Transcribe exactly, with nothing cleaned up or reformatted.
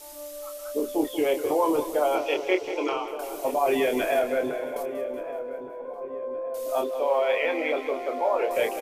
socioekonomiska effekterna av vargen är väl alltså en helt uppenbar effekt.